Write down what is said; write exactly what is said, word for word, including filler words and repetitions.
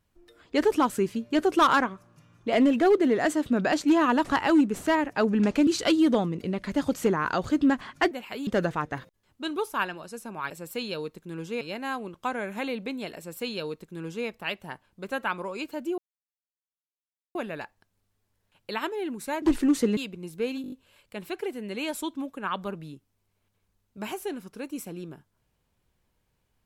يا تطلع صيفي يا تطلع قرعة، لأن الجودة للأسف ما بقاش ليها علاقة قوي بالسعر أو بالمكان. مفيش أي ضامن إنك هتاخد سلعة أو خدمة قد الحقيقة أنت دفعتها. بنبص على مؤسسة معينة أساسية والتكنولوجية معينة ونقرر هل البنية الأساسية والتكنولوجية بتاعتها بتدعم رؤيتها دي ولا لأ. العامل المساعد الفلوس اللي بالنسبة لي كان فكرة إن ليا صوت ممكن أعبر بيه. بحس إن فطرتي سليمة